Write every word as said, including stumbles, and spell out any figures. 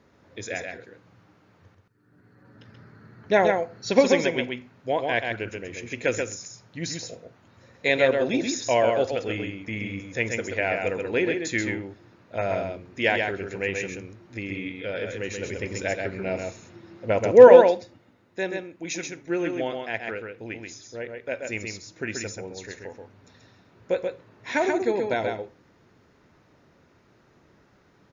is accurate. Now, now supposing that we, we want accurate information because it's useful, and, and our beliefs are ultimately the things that we have that are related to um, the accurate information, the uh, information that we think is accurate enough about the world, then, then we should, should really want accurate beliefs, right? right? That, that seems, seems pretty simple and straightforward. But, but how do we go about